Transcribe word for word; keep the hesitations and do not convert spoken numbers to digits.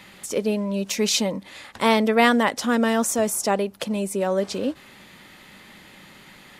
in nutrition, and around that time I also studied kinesiology.